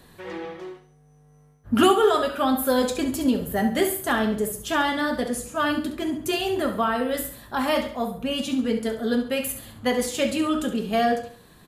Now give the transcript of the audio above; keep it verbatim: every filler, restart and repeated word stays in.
Global Omicron surge continues, and this time it is China that is trying to contain the virus ahead of Beijing Winter Olympics that is scheduled to be held